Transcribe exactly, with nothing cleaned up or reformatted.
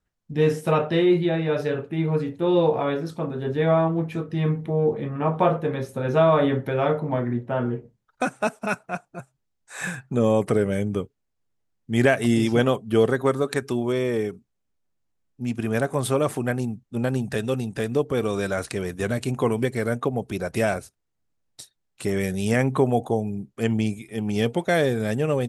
de estrategia y acertijos y todo, a veces cuando ya llevaba mucho tiempo en una parte me estresaba y empezaba como a gritarle. No, tremendo. Mira, y Sí. bueno, yo recuerdo que tuve mi primera consola fue una, Nin- una Nintendo Nintendo, pero de las que vendían aquí en Colombia que eran como pirateadas, que venían como con, en mi, en mi época, en el año